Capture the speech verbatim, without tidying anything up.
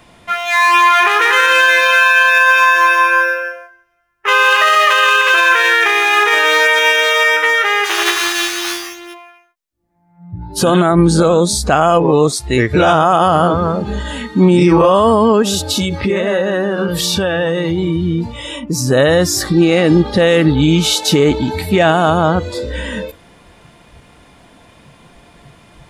Co nam zostało z tych lat miłości pierwszej? Zeschnięte liście i kwiat,